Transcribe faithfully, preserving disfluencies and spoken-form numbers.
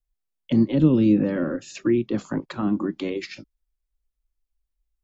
In Italy there are three different congregations.